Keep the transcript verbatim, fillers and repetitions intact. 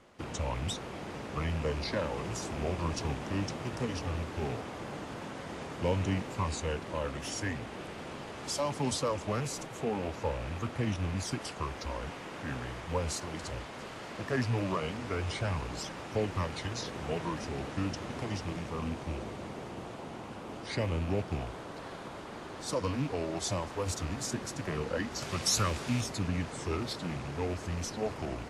At times, rain then showers, moderate or good, occasionally poor. Lundy, Cusset, Irish Sea. South or southwest, four or five, occasionally six for a time, veering west later. Occasional rain, then showers. Fog patches, moderate or good, occasionally very poor. Shannon Rockall. Southerly or southwesterly, six to gale eight, but southeasterly at first in northeast Rockall.